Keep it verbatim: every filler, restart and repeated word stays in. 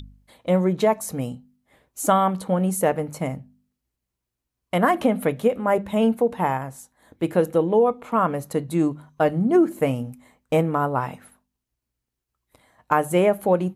and rejects me. Psalm twenty-seven ten. And I can forget my painful past because the Lord promised to do a new thing in my life. Isaiah forty